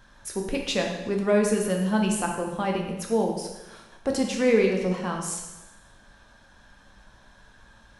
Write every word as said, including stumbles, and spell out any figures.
picture with roses and honeysuckle hiding its walls, but a dreary little house.